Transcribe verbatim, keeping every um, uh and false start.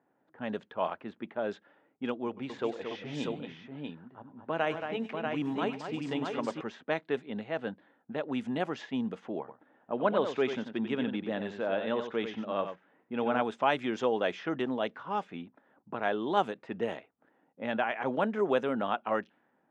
kind of talk is because, you know, we'll be so ashamed. So ashamed. But I think but we I might think see we things might from see a perspective in heaven that we've never seen before. Uh, one illustration that's been given to me, Ben, is uh, an illustration of, you know, when I was five years old, I sure didn't like coffee, but I love it today. And I, I wonder whether or not our